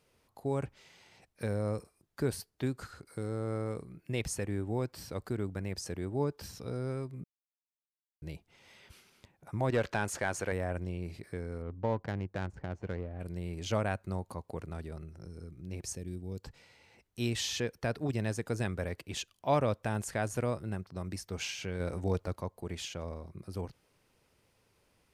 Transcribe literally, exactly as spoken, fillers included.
Akkor köztük népszerű volt, a körökben népszerű volt magyar táncházra járni, balkáni táncházra járni, zsarátnok, akkor nagyon népszerű volt. És tehát ugyanezek az emberek, és arra a táncházra, nem tudom, biztos voltak akkor is az